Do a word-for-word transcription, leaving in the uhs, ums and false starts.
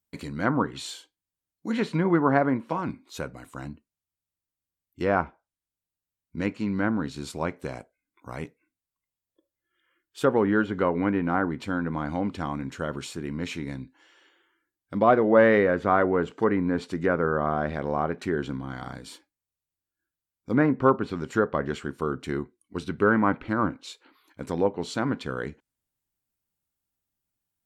Making memories? We just knew we were having fun, said my friend. Yeah, making memories is like that, right? Several years ago, Wendy and I returned to my hometown in Traverse City, Michigan. And by the way, as I was putting this together, I had a lot of tears in my eyes. The main purpose of the trip I just referred to was to bury my parents at the local cemetery